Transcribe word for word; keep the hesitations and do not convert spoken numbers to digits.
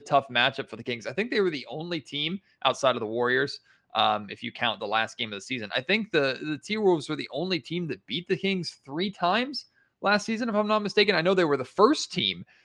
tough matchup for the Kings. I think they were the only team outside of the Warriors, um, if you count the last game of the season. I think the, the T-Wolves were the only team that beat the Kings three times last season, if I'm not mistaken. I know they were the first team